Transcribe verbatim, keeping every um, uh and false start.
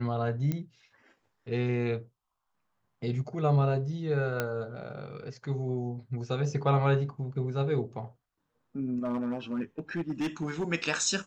une maladie. Et, et du coup, la maladie, euh, est-ce que vous, vous savez c'est quoi la maladie que vous, que vous avez ou pas? Non, non, non, je n'en ai aucune idée. Pouvez-vous m'éclaircir